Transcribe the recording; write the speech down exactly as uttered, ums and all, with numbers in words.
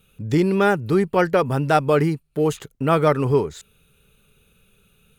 दिनमा दुईपल्टभन्दा बढी पोस्ट नगर्नुहोस्।